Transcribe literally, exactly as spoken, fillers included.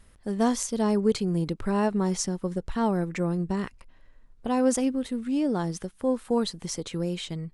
Thus did I wittingly deprive myself of the power of drawing back, but I was able to realize the full force of the situation.